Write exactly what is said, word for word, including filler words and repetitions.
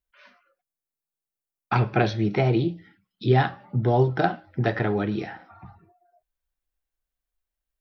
Al presbiteri hi ha volta de creueria.